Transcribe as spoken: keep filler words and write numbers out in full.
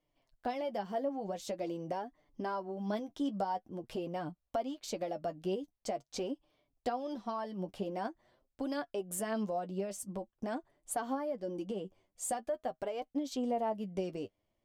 ಕಳೆದ ಹಲವು ವರ್ಷಗಳಿಂದ ನಾವು ಮನ್ ಕಿ ಬಾತ್ ಮುಖೇನ ಪರೀಕ್ಷೆಗಳ ಬಗ್ಗೆ ಚರ್ಚೆ, ಟೌನ್ ಹಾಲ್ ಮುಖೇನ ಪುನಃ ಎಕ್ಸಾಮ್ ವಾರಿಯರ್ಸ್ ಬುಕ್ ನ ಸಹಾಯದೊಂದಿಗೆ ಸತತ ಪ್ರಯತ್ನಶೀಲರಾಗಿದ್ದೇವೆ.